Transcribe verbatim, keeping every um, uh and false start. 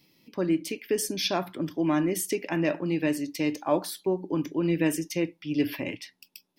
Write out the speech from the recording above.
Politikwissenschaft und Romanistik an der Universität Augsburg und Universität Bielefeld.